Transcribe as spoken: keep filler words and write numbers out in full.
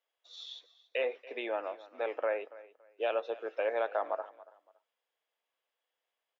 escribanos del rey, y a los secretarios de la cámara.